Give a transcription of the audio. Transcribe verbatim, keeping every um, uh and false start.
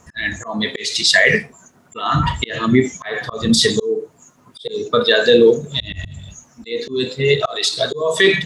and from a pesticide plant। यहाँ भी five thousand से लोग से ऊपर ज्यादा लोग डेथ हुए थे और इसका जो इफेक्ट